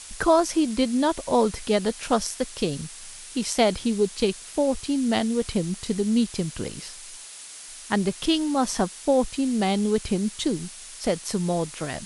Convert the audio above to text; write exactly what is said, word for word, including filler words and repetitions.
Because he did not altogether trust the king, he said he would take fourteen men with him to the meeting place. And the king must have fourteen men with him too, said Sir Modred.